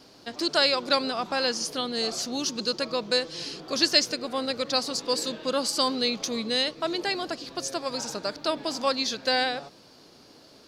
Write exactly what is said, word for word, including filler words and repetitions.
Tutaj ogromne apele ze strony służb do tego, by korzystać z tego wolnego czasu w sposób rozsądny i czujny. Pamiętajmy o takich podstawowych zasadach. To pozwoli, że te